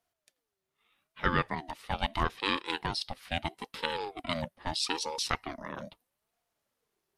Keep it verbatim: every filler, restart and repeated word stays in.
However, the Philadelphia Eagles defeated the team in the postseason second round.